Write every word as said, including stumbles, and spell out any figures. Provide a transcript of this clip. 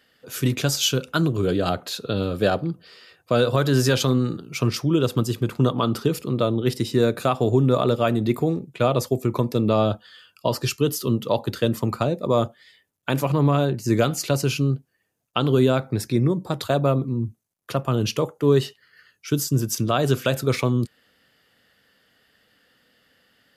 für die klassische Anrührjagd äh, werben. Weil heute ist es ja schon, schon Schule, dass man sich mit hundert Mann trifft und dann richtig hier Krache, Hunde, alle rein in Dickung. Klar, das Ruffel kommt dann da ausgespritzt und auch getrennt vom Kalb, aber einfach nochmal diese ganz klassischen Anrührjagden. Es gehen nur ein paar Treiber mit einem klappernden Stock durch, Schützen sitzen leise, vielleicht sogar schon